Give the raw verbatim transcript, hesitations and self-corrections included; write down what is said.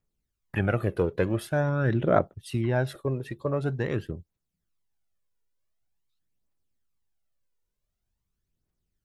Primero que todo, ¿te gusta el rap? ¿Sí, has con- sí conoces de eso?